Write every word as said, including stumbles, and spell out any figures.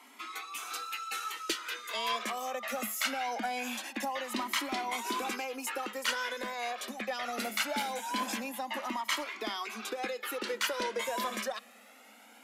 And all the cuss snow ain't cold as my flow. Don't make me stomp this nine and a half poop down on the floor, which means I'm putting my foot down. You better tip it toe because I'm dropping.